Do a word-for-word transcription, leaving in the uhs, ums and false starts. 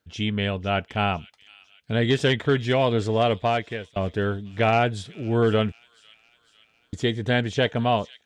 gmail dot com. And I guess I encourage you all, there's a lot of podcasts out there. God's Word. Un- you take the time to check them out.